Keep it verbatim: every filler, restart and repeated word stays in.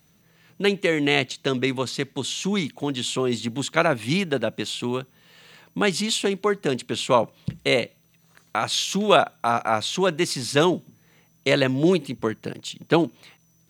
Na internet também você possui condições de buscar a vida da pessoa, mas isso é importante, pessoal. É a sua, a, a sua decisão, ela é muito importante. Então,